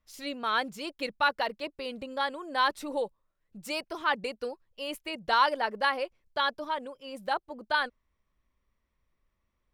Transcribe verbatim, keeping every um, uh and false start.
ਸ੍ਰੀਮਾਨ ਜੀ, ਕਿਰਪਾ ਕਰਕੇ ਪੇਂਟਿੰਗਾਂ ਨੂੰ ਨਾ ਛੂਹੋ! ਜੇ ਤੁਹਾਡੇ ਤੋਂ ਇਸ 'ਤੇ ਦਾਗ ਲੱਗਦਾ ਹੈ ਤਾਂ ਤੁਹਾਨੂੰ ਇਸ ਦਾ ਭੁਗਤਾਨ